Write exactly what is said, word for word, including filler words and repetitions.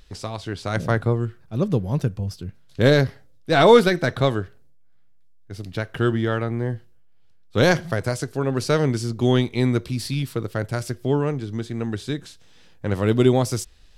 Saucer sci-fi yeah. cover. I love the Wanted poster. Yeah. Yeah, I always like that cover. There's some Jack Kirby art on there. So yeah, Fantastic Four number seven. This is going in the P C for the Fantastic Four run, just missing number six. And if anybody wants to